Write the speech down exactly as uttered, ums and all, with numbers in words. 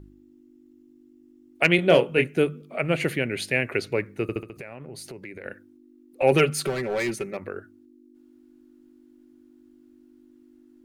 I mean, no, like the I'm not sure if you understand, Chris. But like the, the, the down will still be there. All that's going away is the number.